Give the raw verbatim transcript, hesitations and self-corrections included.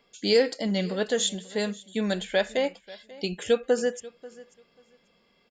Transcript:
spielt in dem britischen Film "Human Traffic" den Clubbesitzer